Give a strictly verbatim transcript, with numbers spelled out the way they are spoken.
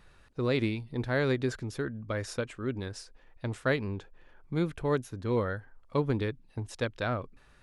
The lady, entirely disconcerted by such rudeness, and frightened, moved towards the door, opened it, and stepped out.